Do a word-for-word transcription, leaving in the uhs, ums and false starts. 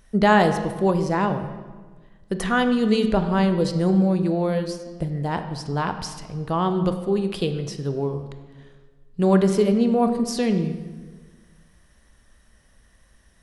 dies before his hour. The time you leave behind was no more yours than that was lapsed and gone before you came into the world, nor does it any more concern you.